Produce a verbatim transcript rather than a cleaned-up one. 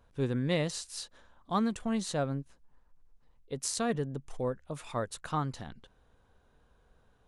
through the mists on the twenty-seventh, it sighted the port of Heart's Content.